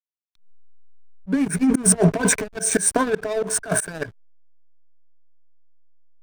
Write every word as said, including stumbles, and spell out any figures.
Bem-vindos ao podcast Story Talks Café.